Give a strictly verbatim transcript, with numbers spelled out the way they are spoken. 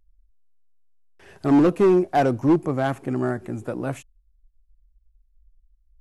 And I'm looking at a group of African Americans that left